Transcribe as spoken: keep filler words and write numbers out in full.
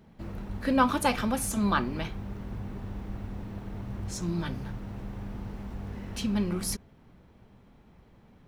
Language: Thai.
คือน้องเข้าใจคำว่าสมันไหมสมันที่มันรู้สึก